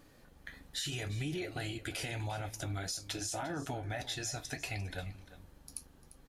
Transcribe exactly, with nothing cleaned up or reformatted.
She immediately became one of the most desirable matches of the kingdom.